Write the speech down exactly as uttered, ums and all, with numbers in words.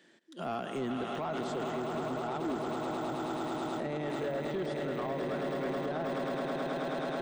uh, in the private association I was in. And uh, Kirsten and all that.